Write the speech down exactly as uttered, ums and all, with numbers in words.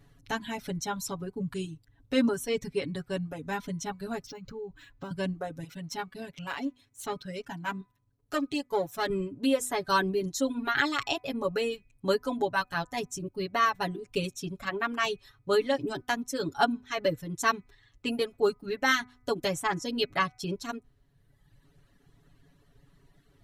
tăng hai phần trăm so với cùng kỳ. pê em xê thực hiện được gần bảy mươi ba phần trăm kế hoạch doanh thu và gần bảy mươi bảy phần trăm kế hoạch lãi sau thuế cả năm. Công ty cổ phần bia Sài Gòn miền Trung mã là ét em bê mới công bố báo cáo tài chính quý ba và lũy kế chín tháng năm nay với lợi nhuận tăng trưởng âm hai mươi bảy phần trăm. Tính đến cuối quý ba, tổng tài sản doanh nghiệp đạt chín trăm